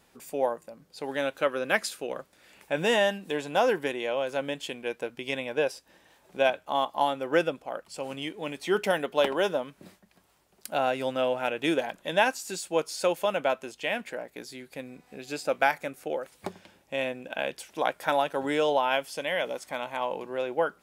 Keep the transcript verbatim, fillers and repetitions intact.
four of them. So we're going to cover the next four. And then there's another video, as I mentioned at the beginning of this, that uh, on the rhythm part. So when you when it's your turn to play rhythm, uh, you'll know how to do that. And that's just what's so fun about this jam track, is you can, it's just a back and forth. And uh, it's like kind of like a real live scenario. That's kind of how it would really work.